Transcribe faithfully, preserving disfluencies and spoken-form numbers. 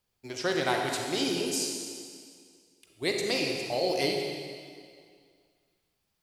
in the trivia night, which means, which means all eight